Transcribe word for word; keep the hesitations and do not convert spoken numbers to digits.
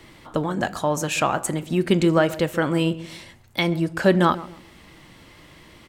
the one that calls the shots. And if you can do life differently and you could not